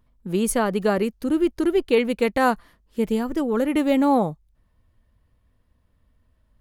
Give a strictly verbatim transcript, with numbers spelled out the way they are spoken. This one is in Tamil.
விசா அதிகாரி துருவி துருவி கேள்வி கேட்டா எதையாவது உளறிடுவேனோ?